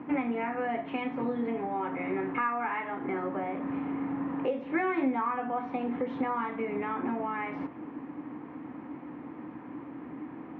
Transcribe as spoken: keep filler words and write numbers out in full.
And then you have a chance of losing water, and then power, I don't know, but it's really not a blessing for snow. I do not know why.